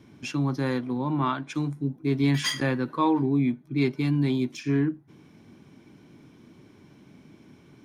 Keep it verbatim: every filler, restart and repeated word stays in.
生活在罗马征服不列颠时代的高卢与不列颠的一支